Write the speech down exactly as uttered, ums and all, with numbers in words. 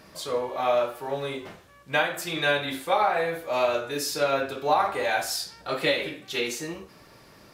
So uh, for only nineteen ninety-five, uh, this uh, DeBlock ass. Okay, Jason.